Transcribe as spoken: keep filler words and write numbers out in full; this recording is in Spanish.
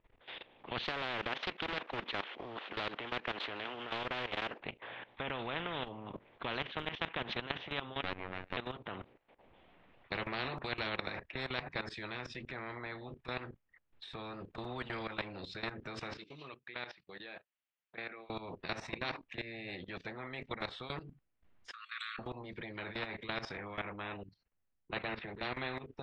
O sea, la verdad, si tú lo escuchas, uf, la última canción es una obra de arte. Pero bueno, ¿cuáles son esas canciones así de amor que más te gustan? Hermano, pues la verdad es que las canciones así que más me gustan son Tuyo, La Inocente, o sea, así como los clásicos ya. Pero así las que yo tengo en mi corazón, como Mi Primer Día de Clase, o hermano. La canción que más me gusta